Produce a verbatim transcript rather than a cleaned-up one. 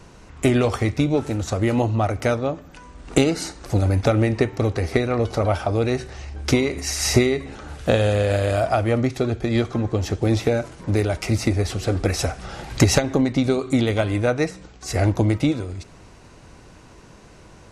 El objetivo que nos habíamos marcado es fundamentalmente proteger a los trabajadores que se eh, habían visto despedidos como consecuencia de la crisis de sus empresas. Que se han cometido ilegalidades, se han cometido.